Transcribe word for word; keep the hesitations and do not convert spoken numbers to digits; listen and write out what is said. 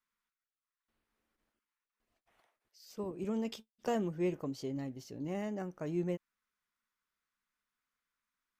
そう、いろんな機会も増えるかもしれないですよね。なんか有名